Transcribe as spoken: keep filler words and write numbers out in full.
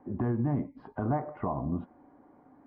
donates electrons